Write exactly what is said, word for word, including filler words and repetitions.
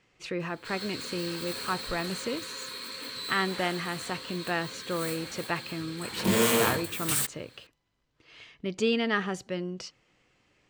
through her pregnancy with hyperemesis and then her second birth story to Beckham, which is very traumatic. Nadine and her husband